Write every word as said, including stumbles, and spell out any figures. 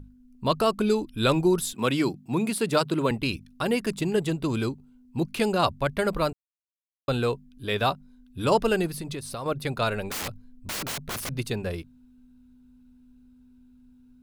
మకాక్లు, langurs మరియు ముంగిస జాతులు వంటి అనేక చిన్న జంతువులు ముఖ్యంగా పట్టణ ప్రాంతాల్లో లేదా లోపల నివసించే సామర్థ్యం కారణంగా బాగా ప్రసిద్ధి చెందాయి.